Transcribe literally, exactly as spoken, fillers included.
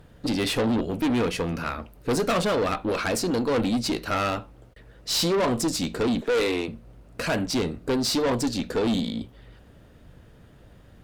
姐姐凶我，我并没有凶她，可是到现在我我还是能够理解她希望自己可以被看见，跟希望自己可以